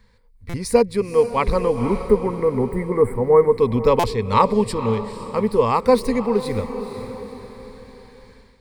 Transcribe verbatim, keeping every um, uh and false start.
ভিসার জন্য পাঠানো গুরুত্বপূর্ণ নথিগুলো সময়মতো দূতাবাসে না পৌঁছনোয় আমি তো আকাশ থেকে পড়েছিলাম।